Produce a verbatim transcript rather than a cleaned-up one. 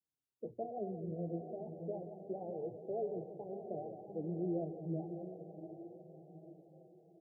The following year, the Southwest Flyers traded contracts from U S Net.